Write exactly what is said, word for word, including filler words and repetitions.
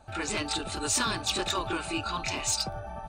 presented for the Science Photography Contest.